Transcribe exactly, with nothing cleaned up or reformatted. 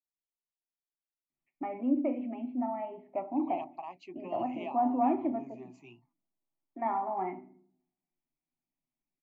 Mas infelizmente não é isso que Não é a acontece. prática Então, assim, real, quanto né? antes Vamos você. dizer assim. Não, não é.